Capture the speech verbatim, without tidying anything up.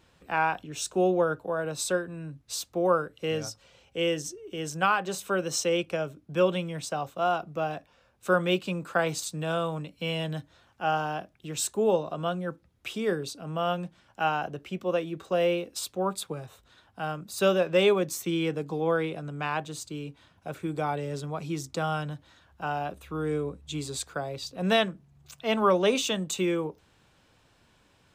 at your schoolwork or at a certain sport is yeah. is is not just for the sake of building yourself up, but for making Christ known in uh, your school, among your peers, among uh, the people that you play sports with, um, so that they would see the glory and the majesty of who God is and what he's done uh, through Jesus Christ. And then in relation to